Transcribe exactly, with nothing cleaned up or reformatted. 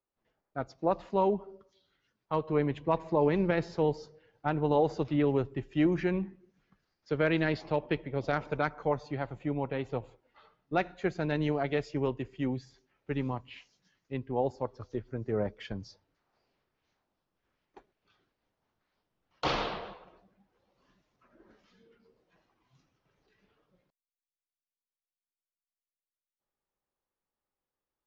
That's blood flow, how to image blood flow in vessels, and we'll also deal with diffusion. It's a very nice topic because after that course you have a few more days of lectures, and then you, I guess you will diffuse pretty much into all sorts of different directions.